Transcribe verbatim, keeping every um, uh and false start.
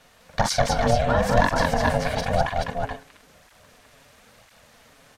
Das, was jemals geantwortet wurde.